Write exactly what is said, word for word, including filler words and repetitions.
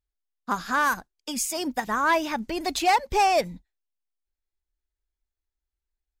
Aha! It seems that I have been the champion!